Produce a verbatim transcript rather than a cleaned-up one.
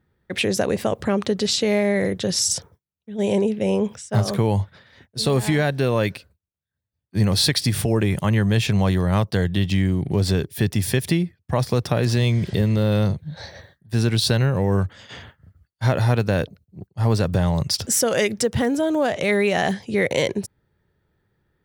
scriptures that we felt prompted to share, or just really anything. So that's cool. So yeah. If you had to like, you know, sixty forty on your mission while you were out there, did you, was it fifty fifty proselytizing in the visitor center, or how, how did that, how was that balanced? So it depends on what area you're in.